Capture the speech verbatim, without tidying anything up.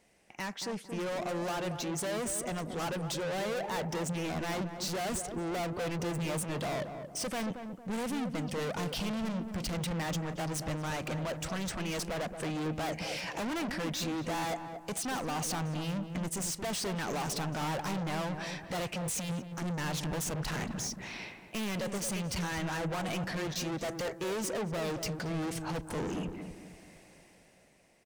actually feel a lot of Jesus and a lot of joy at Disney, and I just love going to Disney as an adult. So from whatever you've been through, I can't even pretend to imagine what that has been like and what twenty twenty has brought up for you, but I want to encourage you that it's not lost on me, and it's especially not lost on God. I know that it can seem unimaginable sometimes. And at the same time, I want to encourage you that there is a way to grieve hopefully.